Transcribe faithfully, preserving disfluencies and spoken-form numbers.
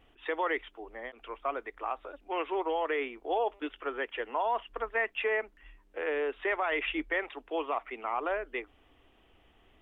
se vor expune într-o sală de clasă. În jurul orei optsprezece nouăsprezece se va ieși pentru poza finală de